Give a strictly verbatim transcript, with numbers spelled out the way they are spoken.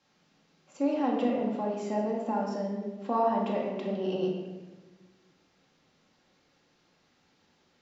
three hundred and forty seven thousand four hundred and twenty eight